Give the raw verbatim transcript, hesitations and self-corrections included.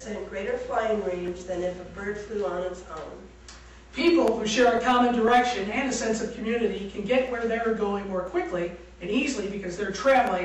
in greater flying range than if a bird flew on its own. People who share a common direction and a sense of community can get where they're going more quickly and easily because they're traveling